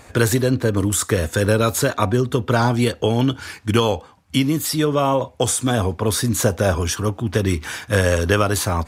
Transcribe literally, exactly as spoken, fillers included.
prezidentem Ruské federace a byl to právě on, kdo inicioval osmého prosince téhož roku, tedy devadesát